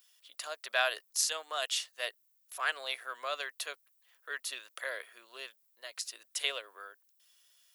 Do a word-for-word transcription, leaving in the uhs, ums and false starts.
She talked about it so much that finally her mother took her to the parrot who lived next to the Taylor bird.